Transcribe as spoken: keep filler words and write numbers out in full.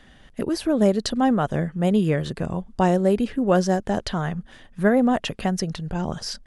It was related to my mother many years ago by a lady who was at that time very much at Kensington Palace.